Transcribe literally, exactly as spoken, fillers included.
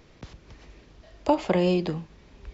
по фрейду